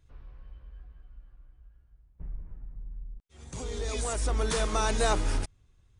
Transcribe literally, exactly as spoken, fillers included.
I'ma live my life.